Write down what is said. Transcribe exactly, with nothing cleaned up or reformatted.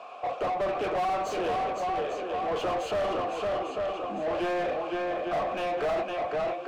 अक्टूबर के बाद से मुसलसल मुझे अपने घर में घर